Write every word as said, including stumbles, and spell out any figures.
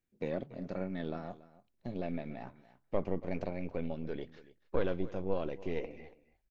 per entrare nella, nell'M M A, proprio per entrare in quel mondo lì. Poi la vita vuole che